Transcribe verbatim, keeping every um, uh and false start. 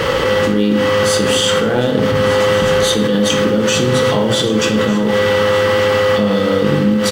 rate, subscribe. Sid Answer Productions. Also check out